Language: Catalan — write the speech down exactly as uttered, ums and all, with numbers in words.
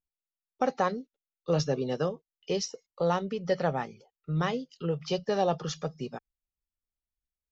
Per tant, l'esdevenidor és l'àmbit de treball, mai l'objecte de la prospectiva.